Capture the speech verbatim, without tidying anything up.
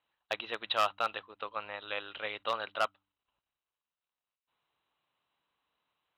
Aquí se escucha bastante justo con el, el reggaetón, el trap.